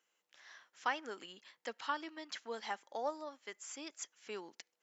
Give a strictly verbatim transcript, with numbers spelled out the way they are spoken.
Finally, the parliament will have all of its seats filled.